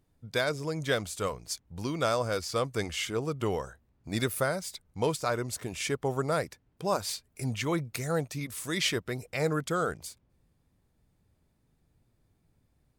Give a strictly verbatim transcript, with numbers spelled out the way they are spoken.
Dazzling gemstones. Blue Nile has something she'll adore. Need it fast? Most items can ship overnight. Plus, enjoy guaranteed free shipping and returns.